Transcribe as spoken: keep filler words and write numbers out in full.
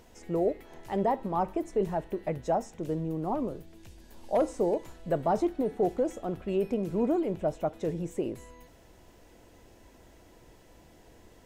slow, and that markets will have to adjust to the new normal. Also, the budget may focus on creating rural infrastructure, he says.